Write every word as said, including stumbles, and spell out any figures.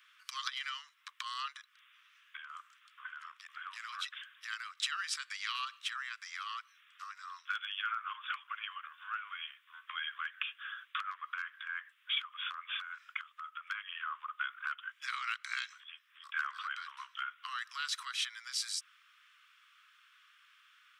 Well, you know, Bond. Yeah, yeah. You know, yeah, I know. Jerry's had the yacht. Jerry had the yacht. I know. Had the yacht. I was hoping he would really, really, like, put it on the back deck, show the sunset, because the, the mega yacht would have been epic. Yeah, but I, I, he, he downplayed it a little bit. All right, last question, and this is...